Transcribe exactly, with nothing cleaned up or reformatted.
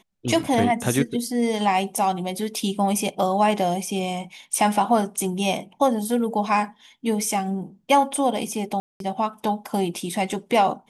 就嗯，可能对，他就他只是就是来找你们，就是提供一些额外的一些想法或者经验，或者是如果他有想要做的一些东西的话，都可以提出来，就不要